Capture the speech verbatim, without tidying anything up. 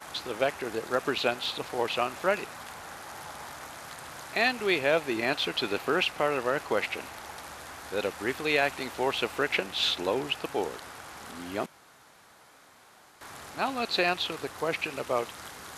It's the vector that represents the force on Freddie. And we have the answer to the first part of our question, that a briefly acting force of friction slows the board. Yum. Now let's answer the question about